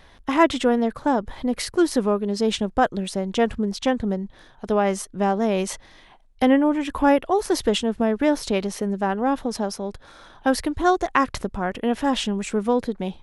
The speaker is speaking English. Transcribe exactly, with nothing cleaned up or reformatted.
I had to join their club, an exclusive organization of butlers and gentlemen's gentlemen, otherwise valets, and in order to quiet all suspicion of my real status in the Van Raffles household, I was compelled to act the part in a fashion which revolted me.